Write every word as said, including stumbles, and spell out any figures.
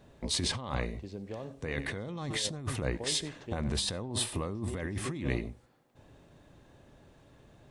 is high. They occur like snowflakes, and the cells flow very freely.